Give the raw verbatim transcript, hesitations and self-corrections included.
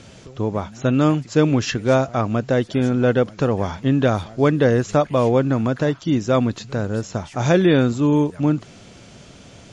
Toba. Sannan sai mu shiga a matakin ladabtarwa, inda wanda ya saba wannan mataki za mu ci tararsa. A hali yanzu mun